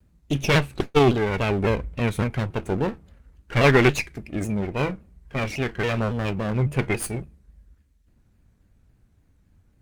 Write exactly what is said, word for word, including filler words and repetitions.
İki hafta oluyor herhalde en son kamp atalı. Karagöl'e çıktık İzmir'de. Karşıyaka Yamanlar Dağı'nın tepesi.